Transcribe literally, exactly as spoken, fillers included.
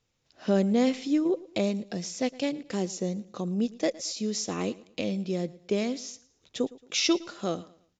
Her nephew and a second cousin committed suicide and their deaths took shook her